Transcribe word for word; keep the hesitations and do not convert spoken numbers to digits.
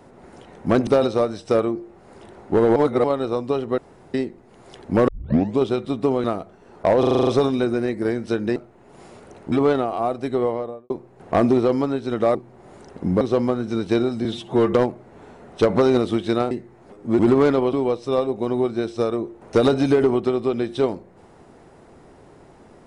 మంచితాలు సాధిస్తారు. ఒక ఉపగ్రహాన్ని సంతోషపెట్టి మరో శత్రుత్వమైన అవసరం లేదని గ్రహించండి. విలువైన ఆర్థిక వ్యవహారాలు, అందుకు సంబంధించిన డాక్యుమెంట్లకు సంబంధించిన చర్యలు తీసుకోవడం చెప్పదగిన సూచన. విలువైన వస్తువు వస్త్రాలు కొనుగోలు చేస్తారు. తెల్ల జిల్లేడు ఒత్తులతో నిత్యం